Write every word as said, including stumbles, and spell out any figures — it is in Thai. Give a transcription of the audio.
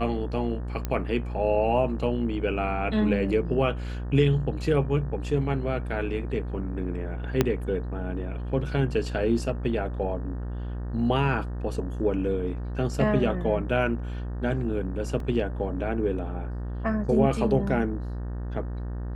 ต้องต้องพักผ่อนให้พร้อมต้องมีเวลาอืดูแลเยอะเพราะว่ามเลี้ยงผมเชื่อว่าผมเชื่อมั่นว่าการเลี้ยงเด็กคนหนึ่งเนี่ยให้เด็กเกิดมาเนี่ยค่อนข้างจะใช้ทรัพยากรมากพอสมควรเลยทั้งทรัอ่พยากราด้านด้านเงินและทรัพยากรด้านเวลาอ่าเพจราะว่าเขาริงต้องการครับ